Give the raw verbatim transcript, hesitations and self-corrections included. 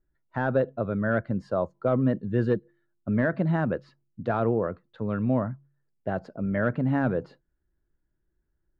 Habit of American Self-Government. Visit American Habits dot org to learn more. That's American Habits